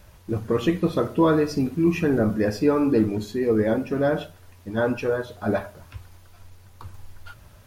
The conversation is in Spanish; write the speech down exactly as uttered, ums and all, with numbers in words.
Los proyectos actuales incluyen la ampliación del Museo de Anchorage en Anchorage, Alaska.